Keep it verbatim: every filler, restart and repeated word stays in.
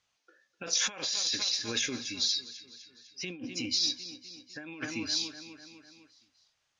ad tfaṛes seg-s twacult-is, timetti-s, tamurt-is.